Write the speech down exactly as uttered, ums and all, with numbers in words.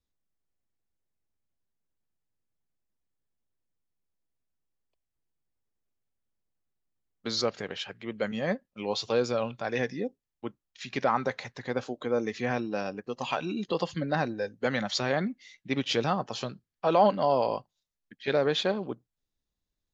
بالظبط يا باشا، هتجيب الباميه الوسطيه زي اللي قلت عليها ديت. وفي كده عندك حته كده فوق كده اللي فيها ال- اللي بتطح اللي بتقطف منها ال- الباميه نفسها يعني. دي بتشيلها عشان العون اه. بتشيلها يا باشا.